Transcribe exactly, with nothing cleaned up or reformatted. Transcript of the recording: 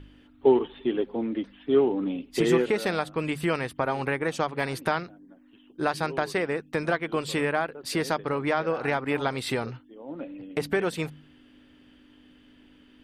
Si surgiesen las condiciones para un regreso a Afganistán, la Santa Sede tendrá que considerar si es apropiado reabrir la misión. Espero sin